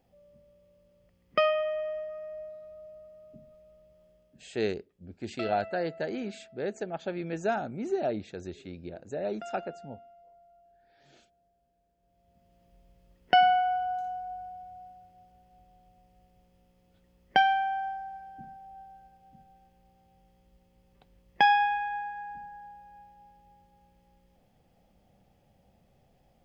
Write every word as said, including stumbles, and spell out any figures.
שכשהיא ראתה את האיש, בעצם עכשיו היא מזהה, מי זה האיש הזה שהגיע? זה היה יצחק עצמו.